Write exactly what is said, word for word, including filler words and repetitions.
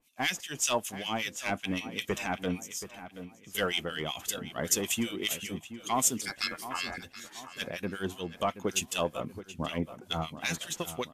ask yourself why it's happening if it happens if it happens very very often, right? So if you if you if you constantly find that editors will buck what you tell them, right? Um, ask yourself what